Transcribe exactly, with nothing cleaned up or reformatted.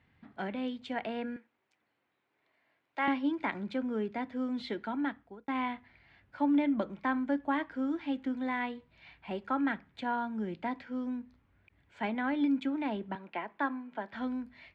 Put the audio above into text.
ở đây cho em. Ta hiến tặng cho người ta thương sự có mặt của ta, không nên bận tâm với quá khứ hay tương lai, hãy có mặt cho người ta thương. Phải nói linh chú này bằng cả tâm và thân